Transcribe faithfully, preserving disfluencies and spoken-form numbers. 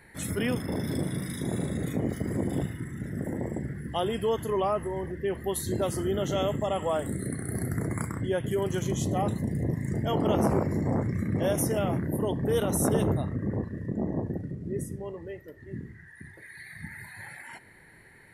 Frio. Ali do outro lado, onde tem o posto de gasolina, já é o Paraguai. E aqui onde a gente está é o Brasil. Essa é a fronteira seca. Esse monumento aqui